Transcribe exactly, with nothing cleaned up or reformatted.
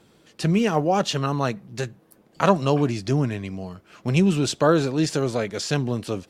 to me, I watch him and I'm like, I don't know what he's doing anymore. When he was with Spurs, at least there was like a semblance of